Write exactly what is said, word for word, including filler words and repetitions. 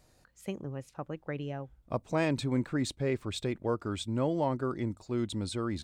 Saint Louis Public Radio. A plan to increase pay for state workers no longer includes Missouri's